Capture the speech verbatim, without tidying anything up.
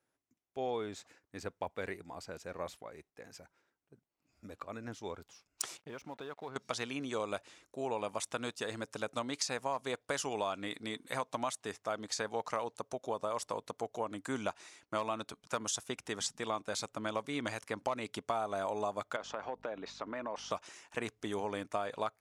pois, niin se paperi imasee sen rasva itteensä. Mekaaninen suoritus. Ja jos muuten joku hyppäsi linjoille kuulolle vasta nyt ja ihmettelee, että no miksei vaan vie pesulaan, niin, niin ehdottomasti, tai miksei vuokraa uutta pukua tai osta uutta pukua, niin kyllä. Me ollaan nyt tämmöisessä fiktiivisessä tilanteessa, että meillä on viime hetken paniikki päällä ja ollaan vaikka jossain hotellissa menossa rippijuhliin tai